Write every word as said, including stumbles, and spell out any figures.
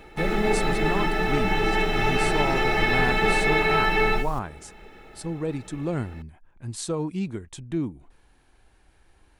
Nevertheless was not pleased when he saw that the lad was so apt and wise, so ready to learn, and so eager to do.